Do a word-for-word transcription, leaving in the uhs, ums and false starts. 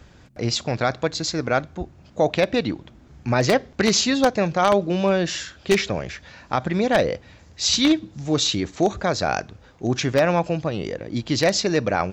Esse contrato pode ser celebrado por qualquer período, mas é preciso atentar a algumas questões. A primeira é, se você for casado ou tiver uma companheira e quiser celebrar um